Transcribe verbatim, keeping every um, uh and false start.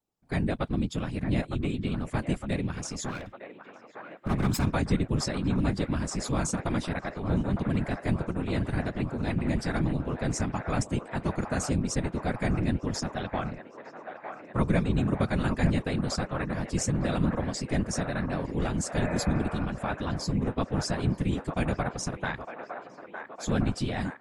akan dapat memicu lahirnya ide-ide inovatif dari mahasiswa. Program Sampah Jadi Pulsa ini mengajak mahasiswa serta masyarakat umum untuk meningkatkan kepedulian terhadap lingkungan dengan cara mengumpulkan sampah plastik atau kertas yang bisa ditukarkan dengan pulsa telepon. Program ini merupakan langkah nyata Indosat Oreda Hutchison dalam mempromosikan kesadaran daur ulang sekaligus memiliki manfaat langsung berupa pulsa intri kepada para peserta. Suandi Cia,